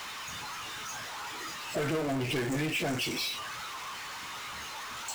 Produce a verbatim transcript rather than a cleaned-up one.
I don't want to take any chances.